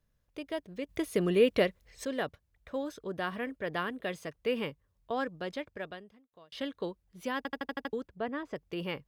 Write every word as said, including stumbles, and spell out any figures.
व्यक्तिगत वित्त सिमुलेटर सुलभ, ठोस उदाहरण प्रदान कर सकते हैं और बजट प्रबंधन कौशल को ज़्यादा मजबूत बना सकते हैं।